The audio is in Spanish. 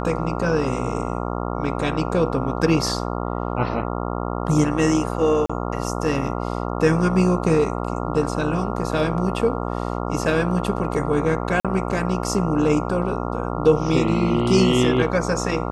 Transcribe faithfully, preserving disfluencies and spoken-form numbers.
técnica de mecánica automotriz. Ajá. Y él me dijo, este, tengo un amigo que, que del salón que sabe mucho, y sabe mucho porque juega Car Mechanic Simulator dos mil quince, sí. Una cosa así.